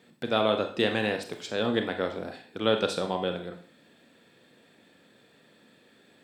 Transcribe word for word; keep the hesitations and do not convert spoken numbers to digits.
Pitää löytää tie menestykseen, jonkinnäköiseen, ja löytää se oma mielenkiinnon.